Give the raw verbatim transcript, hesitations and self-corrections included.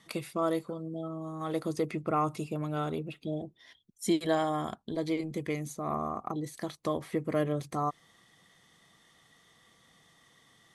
che fare con le cose più pratiche magari, perché sì, la la gente pensa alle scartoffie, però in realtà